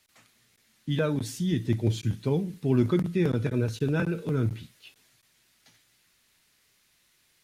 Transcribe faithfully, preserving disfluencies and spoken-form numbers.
Il a aussi été consultant pour le Comité international olympique.